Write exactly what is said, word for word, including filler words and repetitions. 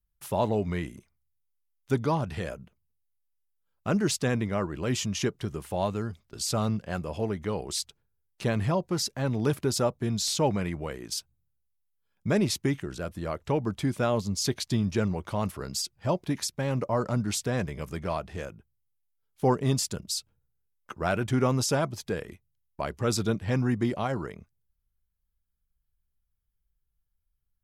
Follow me. The Godhead. Understanding our relationship to the Father, the Son, and the Holy Ghost can help us and lift us up in so many ways. Many speakers at the October two thousand sixteen General Conference helped expand our understanding of the Godhead. For instance, Gratitude on the Sabbath Day by President Henry B. Eyring,